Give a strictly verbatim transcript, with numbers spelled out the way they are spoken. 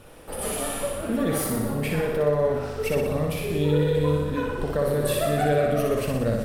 No jest, musimy to przełknąć i pokazać niewiele dużo lepszą grę.